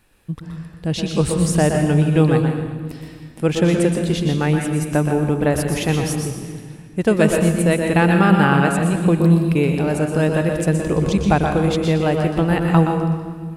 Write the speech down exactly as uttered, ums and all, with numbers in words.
Dalších osm set nových domek. Tvršovice totiž nemají s výstavbou dobré zkušenosti. Je to vesnice, která nemá náves ani chodníky, ale za to je tady v centru obří parkoviště v létě plné aut.